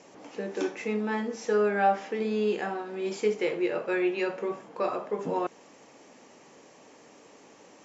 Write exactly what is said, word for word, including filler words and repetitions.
two to three months. So roughly, um, it says that we already approved, got approved on